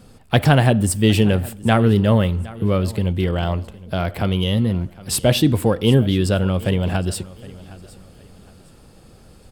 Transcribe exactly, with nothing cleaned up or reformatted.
I kind of had this vision of not really knowing who I was going to be around uh, coming in, and especially before interviews. I don't know if anyone had this